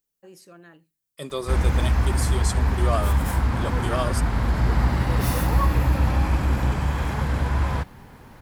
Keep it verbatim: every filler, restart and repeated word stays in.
adicional. Entonces te tenés que ir sí o sí un privado. Y los privados